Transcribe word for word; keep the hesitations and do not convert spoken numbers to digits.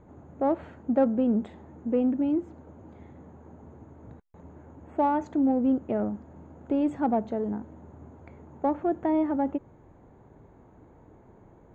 of the wind. Wind means fast moving air, तेज हवा चलना. Puff होता है हवा के